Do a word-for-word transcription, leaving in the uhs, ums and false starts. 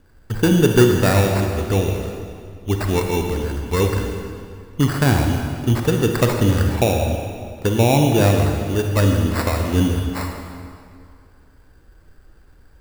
But then the big valves of the doors, which were open and broken, we found, instead of the customary hall, the long gallery lit by inside windows.